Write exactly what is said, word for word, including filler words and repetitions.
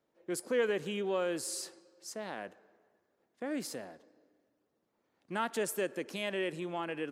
It was clear that he was sad, very sad. Not just that the candidate he wanted